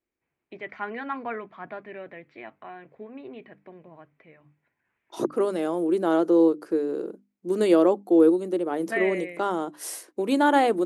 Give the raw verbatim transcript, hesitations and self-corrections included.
이제 당연한 걸로 받아들여야 될지 약간 고민이 됐던 것 같아요. 아 그러네요. 우리나라도 그 문을 열었고 외국인들이 많이 네. 들어오니까 우리나라의 문